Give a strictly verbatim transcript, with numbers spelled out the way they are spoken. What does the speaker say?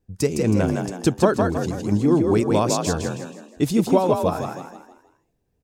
day and night to partner with you in your weight loss journey. If you qualify,